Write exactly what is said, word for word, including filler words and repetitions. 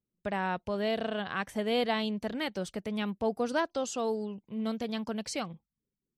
para poder acceder a internet os que teñan poucos datos ou non teñan conexión?